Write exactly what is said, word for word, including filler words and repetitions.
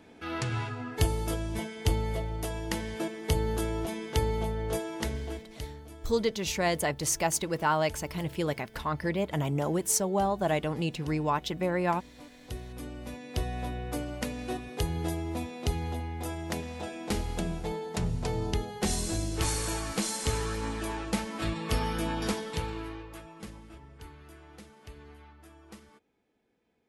Pulled it to shreds. I've discussed it with Alex. I kind of feel like I've conquered it, and I know it so well that I don't need to rewatch it very often.